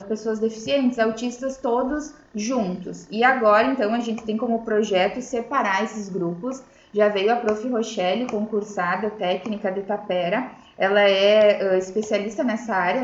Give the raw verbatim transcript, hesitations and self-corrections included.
pessoas deficientes, autistas todos juntos. E agora, então, a gente tem como projeto separar esses grupos. Já veio a prof Rochelle, concursada técnica de Tapera. Ela é uh, especialista nessa área,